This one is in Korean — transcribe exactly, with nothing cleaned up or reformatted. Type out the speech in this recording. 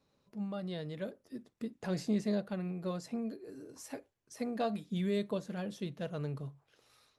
뿐만이 아니라 당신이 생각하는 거 생, 생각 이외의 것을 할 수 있다라는 거.